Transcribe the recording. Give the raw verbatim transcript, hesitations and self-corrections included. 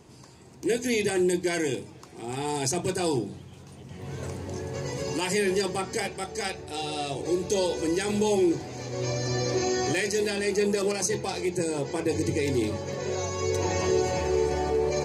Negeri dan negara. Ha, siapa tahu? Lahirnya bakat-bakat uh, untuk menyambung legenda-legenda bola sepak kita pada ketika ini.